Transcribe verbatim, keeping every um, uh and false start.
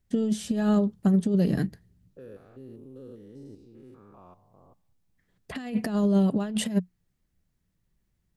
是需要帮助的人。太高了，完全